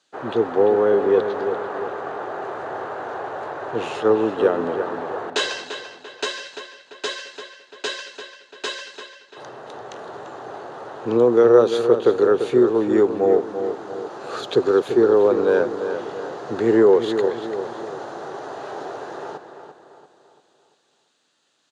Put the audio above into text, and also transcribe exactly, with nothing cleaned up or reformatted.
дубовая ветка с желудями. Много раз фотографируем фотографированная березка.